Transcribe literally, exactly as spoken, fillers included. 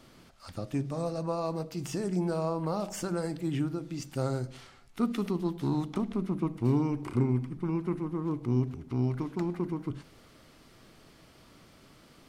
Attends-tu pas là-bas, ma petite Célina, Marcelin qui joue de pistin.